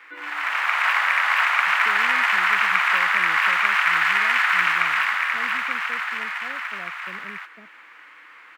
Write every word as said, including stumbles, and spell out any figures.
Billion pages of historical newspapers from the U S and Rome, and you can search the entire collection in steps.